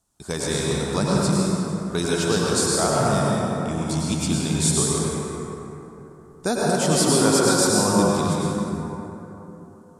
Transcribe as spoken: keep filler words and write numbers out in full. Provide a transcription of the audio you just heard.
Хозяева на планете произошла эта странная и удивительная история. Так начал свой рассказ молодым дельфином.